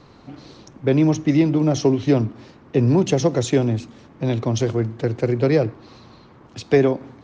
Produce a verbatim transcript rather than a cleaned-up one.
Venimos pidiendo una solución en muchas ocasiones en el Consejo Interterritorial. Espero